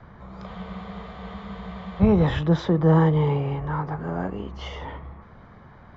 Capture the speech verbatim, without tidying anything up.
Видишь, до свидания, ей надо говорить.